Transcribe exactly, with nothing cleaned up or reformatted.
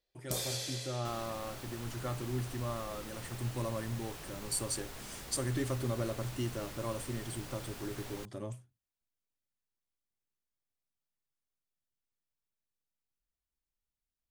Che la partita che abbiamo giocato l'ultima mi ha lasciato un po' l'amaro in bocca, non so se... So che tu hai fatto una bella partita, però alla fine il risultato è quello che conta, no?